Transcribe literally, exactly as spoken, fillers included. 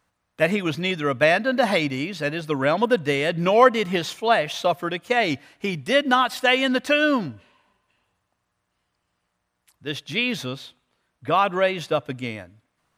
that he was neither abandoned to Hades, that is the realm of the dead, nor did his flesh suffer decay. He did not stay in the tomb. This Jesus, God raised up again.